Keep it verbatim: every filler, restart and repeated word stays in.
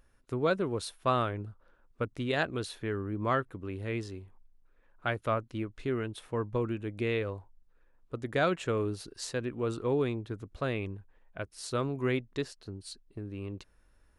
The weather was fine, but the atmosphere remarkably hazy. I thought the appearance foreboded a gale, but the gauchos said it was owing to the plain at some great distance in the interior.